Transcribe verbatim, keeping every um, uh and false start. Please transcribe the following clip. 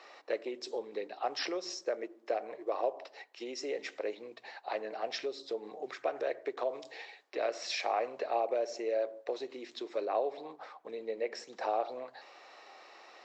Da geht es um den Anschluss, damit dann überhaupt Gysi entsprechend einen Anschluss zum Umspannwerk bekommt. Das scheint aber sehr positiv zu verlaufen und in den nächsten Tagen